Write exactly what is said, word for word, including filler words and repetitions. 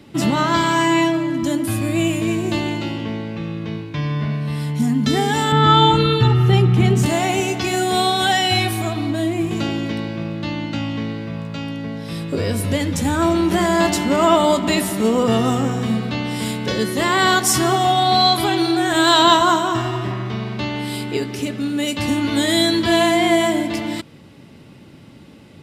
wild and free, and now nothing can take you away from me. We've been down that road before, but that's over now. You keep me coming back.